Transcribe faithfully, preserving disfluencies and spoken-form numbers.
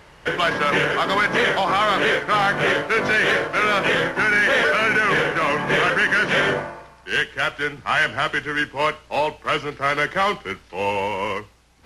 Slicer, Ogowitz, O'Hara, Clark, Tootsie, Miller, Tootsie, Perdue, Jones, Rodriguez. Dear Captain, I am happy to report all present and accounted for.